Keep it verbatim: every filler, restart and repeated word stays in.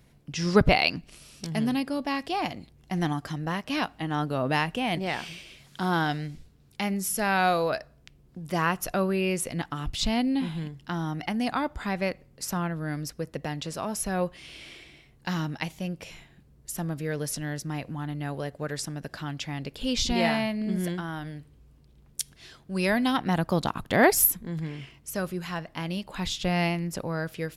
dripping. Mm-hmm. And then I go back in and then I'll come back out and I'll go back in. Yeah. Um, and so that's always an option. Mm-hmm. Um, and they are private sauna rooms with the benches. Also, um, I think some of your listeners might want to know, like, what are some of the contraindications? Yeah. Mm-hmm. Um, we are not medical doctors. Mm-hmm. So if you have any questions or if you're